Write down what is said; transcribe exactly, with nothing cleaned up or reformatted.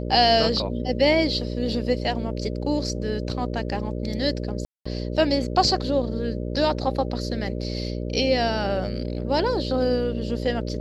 Euh, je D'accord. me réveille, je, fais- je vais faire ma petite course de trente à quarante minutes, comme ça. Enfin, mais pas chaque jour, euh, deux à trois fois par semaine. Et euh, voilà, je, je fais ma petite